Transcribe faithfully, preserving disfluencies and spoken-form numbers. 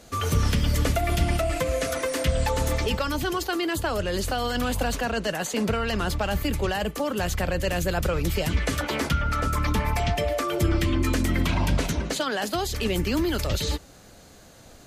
Y conocemos también hasta ahora el estado de nuestras carreteras sin problemas para circular por las carreteras de la provincia. Son las dos y veintiún minutos.